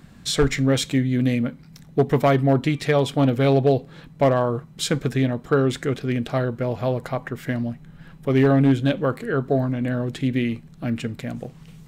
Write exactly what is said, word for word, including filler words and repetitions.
search and rescue, you name it. We'll provide more details when available, but our sympathy and our prayers go to the entire Bell Helicopter family. For the Aero News Network, Airborne, and Aero T V, I'm Jim Campbell.